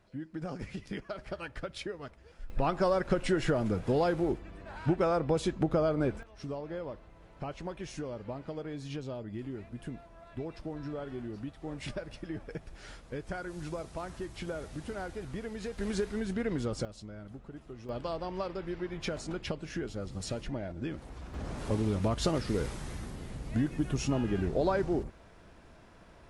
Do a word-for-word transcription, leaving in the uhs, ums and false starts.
Büyük bir dalga geliyor arkadan, kaçıyor bak. Bankalar kaçıyor şu anda. Dolay bu. Bu kadar basit, bu kadar net. Şu dalgaya bak. Kaçmak istiyorlar. Bankaları ezeceğiz abi, geliyor. Bütün Dogecoin'cular geliyor, Bitcoin'cular geliyor. Ethereum'cular, Pancake'çiler. Bütün herkes birimiz, hepimiz hepimiz birimiz esasında yani. Bu kriptocular da, adamlar da birbiri içerisinde çatışıyor esasında. Saçma yani, değil mi? Baksana şuraya. Büyük bir tsunami geliyor. Olay bu.